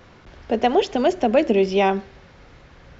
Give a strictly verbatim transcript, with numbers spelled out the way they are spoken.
потому что мы с тобой друзья